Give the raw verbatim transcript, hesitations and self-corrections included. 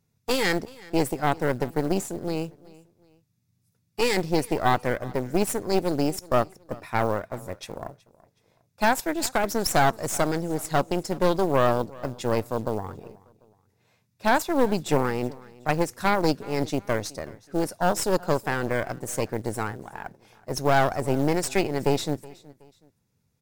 And he is the author of the recently and he is the author of the recently released book, The Power of Ritual. Casper describes himself as someone who is helping to build a world of joyful belonging. Casper will be joined by his colleague Angie Thurston, who is also a co-founder of the Sacred Design Lab, as well as a ministry innovation